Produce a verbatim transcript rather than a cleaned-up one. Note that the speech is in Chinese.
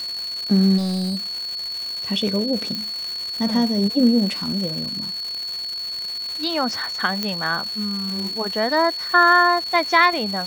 嗯，它是一个物品，那它的应用场景有吗？应用场场景吗？嗯，我觉得它在家里能